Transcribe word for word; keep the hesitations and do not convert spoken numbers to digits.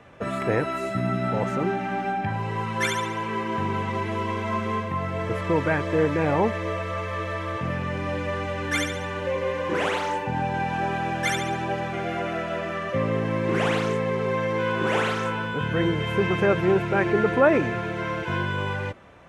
Steps. Awesome. Let's go back there now. Let's bring Super Tails units back into play.